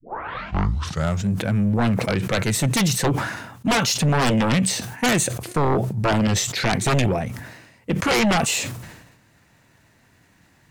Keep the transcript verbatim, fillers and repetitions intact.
two thousand one close bracket. So Digital, much to my annoyance, has four bonus tracks anyway. It pretty much